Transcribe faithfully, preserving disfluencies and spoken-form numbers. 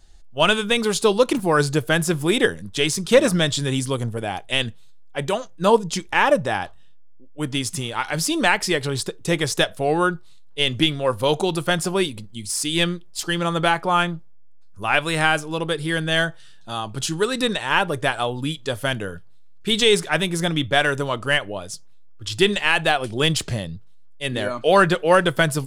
One of the things we're still looking for is a defensive leader. And Jason Kidd has mentioned that he's looking for that. And I don't know that you added that with these teams. I've seen Maxey actually st- take a step forward in being more vocal defensively. You can, you see him screaming on the back line. Lively has a little bit here and there. Uh, but you really didn't add like that elite defender. P J, is, I think, is going to be better than what Grant was. But you didn't add that like linchpin in there. Yeah. Or, a de- or a defensive